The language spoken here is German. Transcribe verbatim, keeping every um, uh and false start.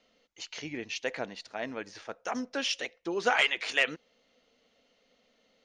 Ich kriege den Stecker nicht rein, weil diese verdammte Steckdose eine klemmt.